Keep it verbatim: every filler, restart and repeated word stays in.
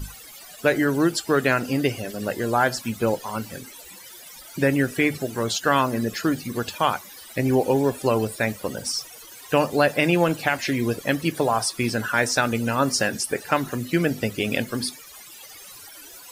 Let your roots grow down into him, and let your lives be built on him. Then your faith will grow strong in the truth you were taught, and you will overflow with thankfulness. Don't let anyone capture you with empty philosophies and high-sounding nonsense that come from human thinking and from